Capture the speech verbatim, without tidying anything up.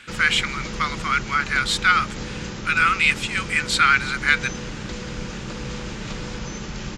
professional and qualified White House staff, but only a few insiders have had the